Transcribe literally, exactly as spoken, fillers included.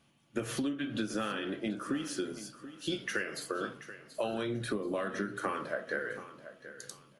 The fluted design increases heat transfer owing to a larger contact area.